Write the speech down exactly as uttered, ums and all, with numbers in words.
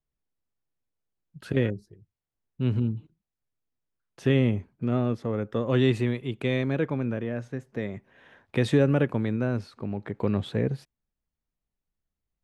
Sí, sí. Ujú. Sí, no, sobre todo. Oye, ¿y, si, y qué me recomendarías, este, qué ciudad me recomiendas como que conocer?